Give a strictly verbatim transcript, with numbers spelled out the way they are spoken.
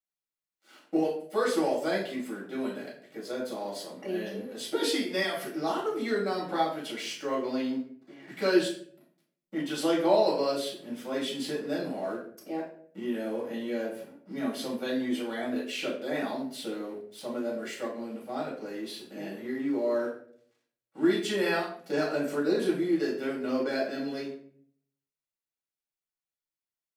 Well, first of all, thank you for doing that, because that's awesome. Thank and you. Especially now, for a lot of your nonprofits are struggling because you're just like all of us, inflation's hitting them hard. Yep. You know, and you have, you know, some venues around that shut down, so some of them are struggling to find a place, and here you are reaching out to help. And for those of you that don't know about Emily,